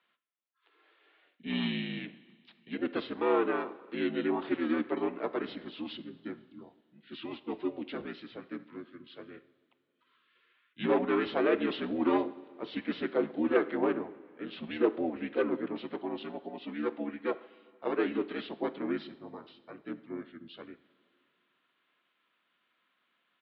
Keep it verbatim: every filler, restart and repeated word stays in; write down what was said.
Y, y en esta semana, en el Evangelio de hoy, perdón, aparece Jesús en el templo. Jesús no fue muchas veces al templo de Jerusalén. Iba una vez al año seguro, así que se calcula que, bueno, en su vida pública, lo que nosotros conocemos como su vida pública, habrá ido tres o cuatro veces nomás al templo de Jerusalén.